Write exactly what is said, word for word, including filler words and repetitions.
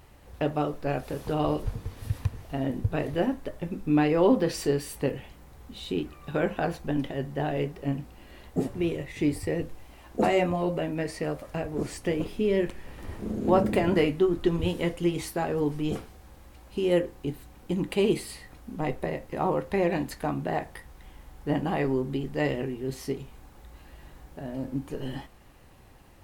about that at all. And by that time, my oldest sister, she, her husband had died, and Mia, she said, I am all by myself, I will stay here. What can they do to me? At least I will be here if, in case my pa- our parents come back, then I will be there, you see. And uh,